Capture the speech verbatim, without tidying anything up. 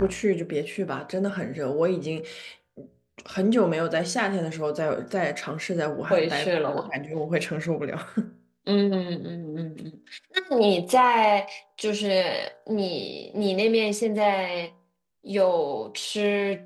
不去就别去吧，真的很热。我已经很久没有在夏天的时候再再尝试在武汉待过了，我感觉我会承受不了。嗯嗯嗯嗯嗯。那你在就是你你那边现在有吃